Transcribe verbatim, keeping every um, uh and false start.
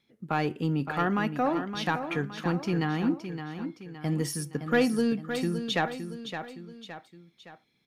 by Amy Carmichael, Amy Carmichael chapter twenty-nine, and this is the prelude to chapter.